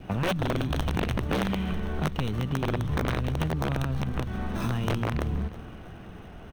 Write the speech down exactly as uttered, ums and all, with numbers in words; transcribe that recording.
lagi. Oke, jadi kemarin kan gua sempat main